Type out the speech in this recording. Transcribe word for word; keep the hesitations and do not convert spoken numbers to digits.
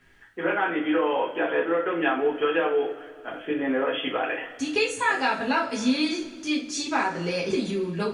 ဒီဘက်ကနေပြီးတော့ပြန်လဲပြီးတော့တုံ့ပြန်ဖို့ပြောကြဖို့အစီအစဉ်တွေတော့ရှိပါတယ်ဒီကိစ္စကဘယ်လောက်အရေးကြီးပါသလဲအယူ